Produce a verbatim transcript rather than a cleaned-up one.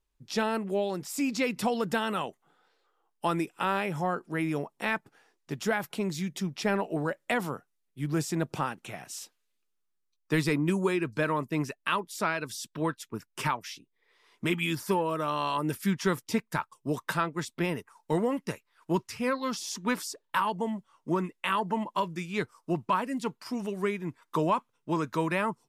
John Wall, and C J Toledano on the iHeartRadio app, the DraftKings YouTube channel, or wherever you listen to podcasts. There's a new way to bet on things outside of sports with Kalshi. Maybe you thought uh, on the future of TikTok. Will Congress ban it? Or won't they? Will Taylor Swift's album win Album of the Year? Will Biden's approval rating go up? Will it go down?